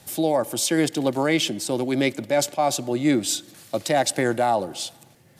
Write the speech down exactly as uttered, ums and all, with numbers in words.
floor for serious deliberation so that we make the best possible use of taxpayer dollars.